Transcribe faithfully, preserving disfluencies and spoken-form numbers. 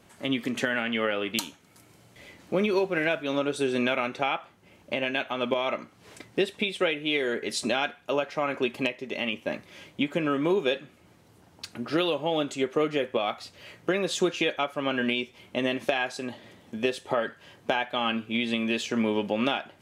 and you can turn on your L E D. When you open it up, you'll notice there's a nut on top and a nut on the bottom. This piece right here, it's not electronically connected to anything. You can remove it, drill a hole into your project box, bring the switch up from underneath, and then fasten this part back on using this removable nut.